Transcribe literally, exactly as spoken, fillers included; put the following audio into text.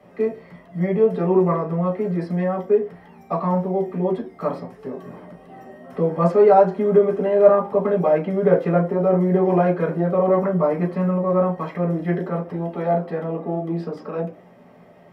के वीडियो ज़रूर बना दूंगा कि जिसमें आप अकाउंट को क्लोज कर सकते हो। तो बस भाई आज की वीडियो में इतना ही। अगर आपको अपने भाई की वीडियो अच्छी लगती है तो वीडियो को लाइक कर दिया करो, और अपने भाई के चैनल को अगर आप फर्स्ट बार विजिट करते हो तो यार चैनल को भी सब्सक्राइब